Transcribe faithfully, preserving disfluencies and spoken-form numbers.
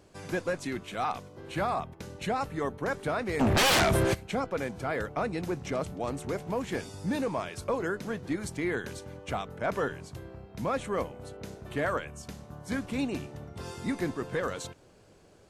that lets you chop, chop, chop your prep time in half. Chop an entire onion with just one swift motion. Minimize odor, reduce tears. Chop peppers, mushrooms, carrots, zucchini. You can prepare a